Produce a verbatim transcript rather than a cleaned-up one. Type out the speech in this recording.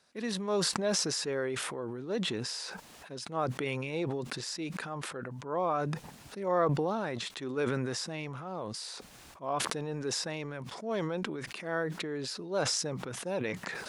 It is most necessary for religious, as not being able to seek comfort abroad, they are obliged to live in the same house, often in the same employment with characters less sympathetic,